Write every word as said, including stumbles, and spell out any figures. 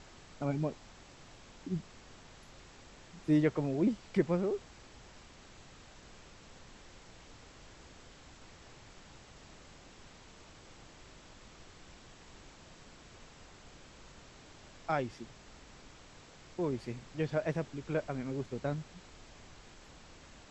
A ver, mo- sí, yo como, uy, ¿qué pasó? Ay, sí. Uy, sí. Yo esa, esa película a mí me gustó tanto.